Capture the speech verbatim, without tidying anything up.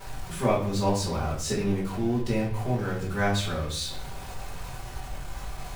The frog was also out, sitting in a cool, damp corner of the grass rows.